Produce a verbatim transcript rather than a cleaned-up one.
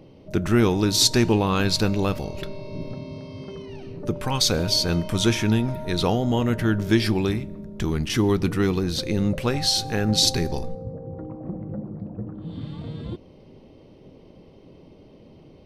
The drill is stabilized and leveled. The process and positioning is all monitored visually to ensure the drill is in place and stable.